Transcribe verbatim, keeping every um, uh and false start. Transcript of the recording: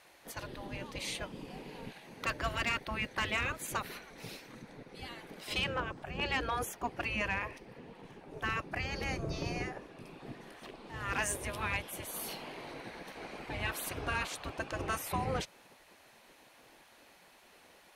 Дует еще. Как говорят у итальянцев, fino aprile non scoprire. До апреля не раздевайтесь. А я всегда что-то, когда солнышко